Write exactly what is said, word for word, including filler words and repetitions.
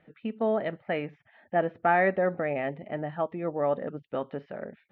the people and place that inspired their brand and the healthier world it was built to serve.